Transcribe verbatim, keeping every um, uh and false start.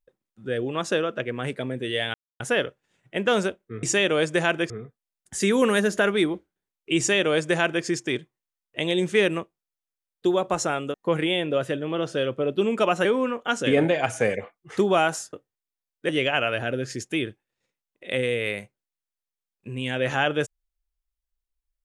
de uno a cero hasta que mágicamente llegan a cero. Entonces, uh-huh. y cero es dejar de existir. Uh-huh. Si uno es estar vivo y cero es dejar de existir, en el infierno tú vas pasando, corriendo hacia el número cero, pero tú nunca vas de uno a cero. Tiende a cero. Tú vas de llegar a dejar de existir. Eh, ni a dejar de